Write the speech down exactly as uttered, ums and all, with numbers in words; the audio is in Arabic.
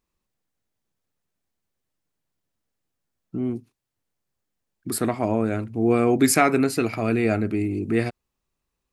مم. بصراحة اه يعني هو وبيساعد الناس اللي حواليه يعني بي...